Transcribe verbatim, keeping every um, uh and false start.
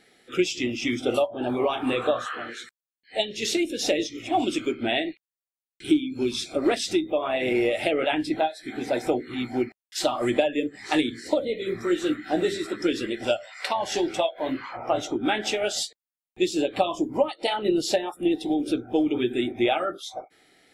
Christians used a lot when they were writing their Gospels. And Josephus says John was a good man. He was arrested by Herod Antipas because they thought he would start a rebellion, and he put him in prison, and this is the prison. It was a castle top on a place called Manchurus. This is a castle right down in the south, near towards the border with the, the Arabs.